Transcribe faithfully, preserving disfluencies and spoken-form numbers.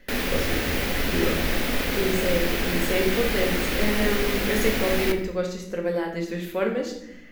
Isso é, isso é importante. Hum, eu sei que obviamente tu gostas de trabalhar das duas formas,